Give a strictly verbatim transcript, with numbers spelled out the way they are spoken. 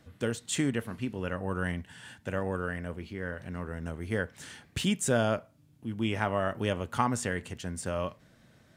there's two different people that are ordering that are ordering over here and ordering over here. Pizza, we, we have our we have a commissary kitchen, so